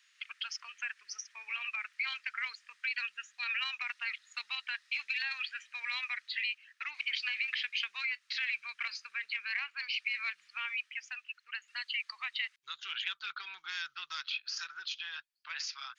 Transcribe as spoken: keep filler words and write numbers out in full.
podczas koncertów zespołu Lombard. Piątek Road to Freedom z zespołem Lombard, a już w sobotę jubileusz zespołu Lombard, czyli również największe przeboje, czyli po prostu będziemy razem śpiewać z wami piosenki, które znacie i kochacie. No cóż, ja tylko mogę dodać serdecznie Państwa